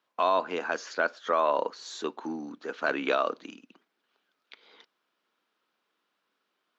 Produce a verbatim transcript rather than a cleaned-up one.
آه حسرت را سکوت فریادی.